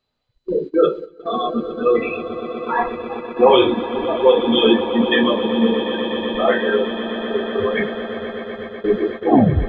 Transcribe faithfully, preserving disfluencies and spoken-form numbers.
Good. Um, you always wasn't really you came up with the idea.